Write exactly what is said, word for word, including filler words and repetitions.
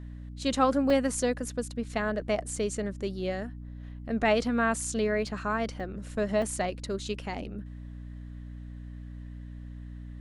She told him where the circus was to be found at that season of the year, and bade him ask Sleary to hide him, for her sake, till she came.